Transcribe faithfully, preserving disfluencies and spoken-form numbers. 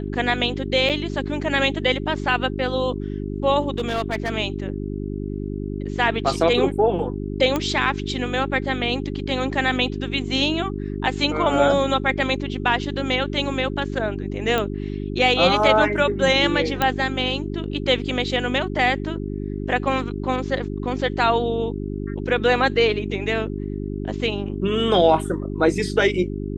encanamento dele, só que o encanamento dele passava pelo forro do meu apartamento. Sabe? Passava tem pelo um, forro? Tem um shaft no meu apartamento que tem um encanamento do vizinho, assim como uhum. no apartamento de baixo do meu tem o meu passando, entendeu? E aí ele ah, teve um problema entendi. de vazamento e teve que mexer no meu teto pra consertar o, o problema dele, entendeu? Assim... Nossa, mas isso daí...